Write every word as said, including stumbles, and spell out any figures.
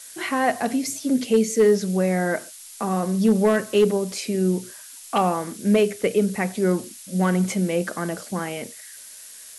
Ha- have you seen cases where um, you weren't able to um, make the impact you were wanting to make on a client